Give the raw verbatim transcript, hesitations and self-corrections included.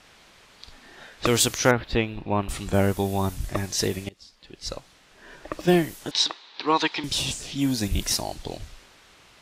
So we're subtracting one from variable one and saving it to itself. Very, it's a rather confusing example.